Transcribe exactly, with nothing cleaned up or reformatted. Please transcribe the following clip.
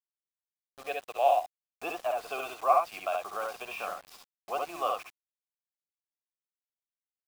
Who gets the ball? This episode is brought to you by Progressive Insurance. What do you love?